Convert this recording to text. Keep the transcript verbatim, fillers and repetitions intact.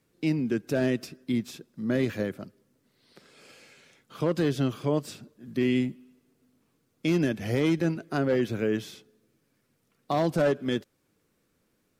in de tijd iets meegeven. God is een God die in het heden aanwezig is. Altijd met